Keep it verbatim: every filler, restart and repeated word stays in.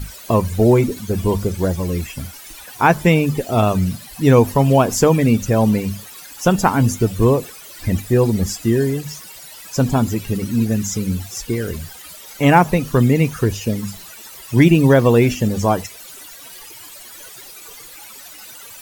avoid the book of Revelation. I think, um, you know, from what so many tell me, sometimes the book can feel mysterious. Sometimes it can even seem scary. And I think for many Christians, reading Revelation is like